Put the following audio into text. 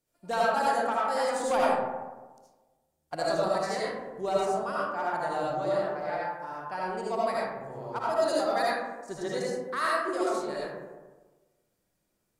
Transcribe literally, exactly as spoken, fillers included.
data dan fakta yang sesuai. Ada contoh nextnya, buah semangka adalah buah yang kaya akan likopen. Apa itu likopen? Sejenis antioksidan